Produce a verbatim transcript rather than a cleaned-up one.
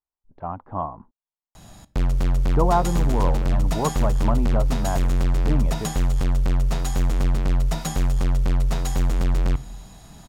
dot com. Go out in the world and work like money doesn't matter. Being it.